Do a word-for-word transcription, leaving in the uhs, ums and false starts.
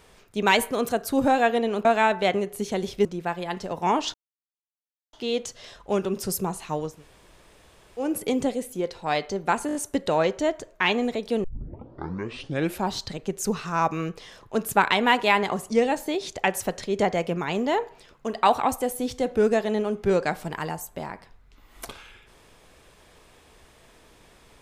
Die meisten unserer Zuhörerinnen und Hörer werden jetzt sicherlich wissen, die Variante Orange geht und um Zusmarshausen. Uns interessiert heute, was es bedeutet, einen Regional eine Schnellfahrstrecke zu haben. Und zwar einmal gerne aus Ihrer Sicht als Vertreter der Gemeinde und auch aus der Sicht der Bürgerinnen und Bürger von Allersberg.